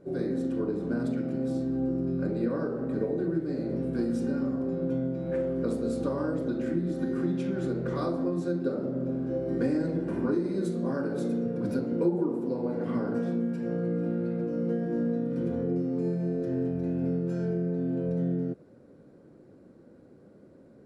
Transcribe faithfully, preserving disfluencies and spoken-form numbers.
face toward his masterpiece, and the art could only remain face down. As the stars, the trees, the creatures, and cosmos had done, man praised artist with an overflowing heart.